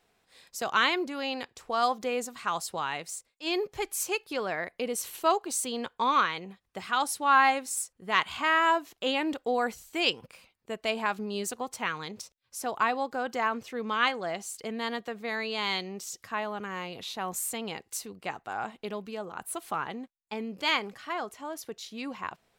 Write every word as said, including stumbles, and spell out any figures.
So I am doing twelve Days of Housewives. In particular, it is focusing on the housewives that have and or think that they have musical talent. So I will go down through my list, and then at the very end, Kyle and I shall sing it together. It'll be a lots of fun. And then, Kyle, tell us what you have.